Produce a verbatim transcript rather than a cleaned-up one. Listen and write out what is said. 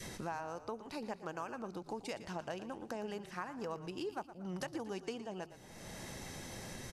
Và tôi cũng thành thật mà nói là mặc dù câu chuyện thật ấy nó cũng kêu lên khá là nhiều ở Mỹ và rất nhiều người tin rằng là